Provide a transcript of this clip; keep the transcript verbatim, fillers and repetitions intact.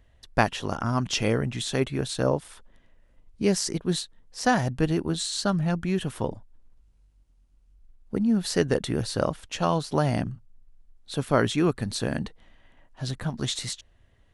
bachelor armchair, and you say to yourself, "Yes, it was sad, but it was somehow beautiful." When you have said that to yourself, Charles Lamb, so far as you are concerned, has accomplished his